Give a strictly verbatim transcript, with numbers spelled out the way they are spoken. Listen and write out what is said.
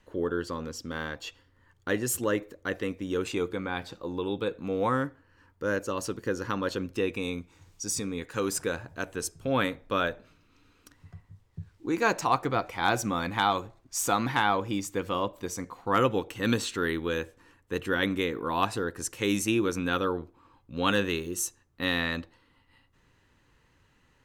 quarters on this match. I just liked, I think, the Yoshioka match a little bit more, but that's also because of how much I'm digging Susumu Yokosuka at this point. But we got to talk about Kazuma and how somehow he's developed this incredible chemistry with the Dragon Gate roster, because K Z was another one of these. And